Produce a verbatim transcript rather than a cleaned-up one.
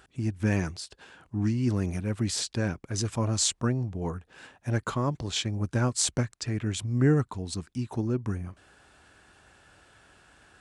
He advanced, reeling at every step as if on a springboard, and accomplishing without spectators miracles of equilibrium.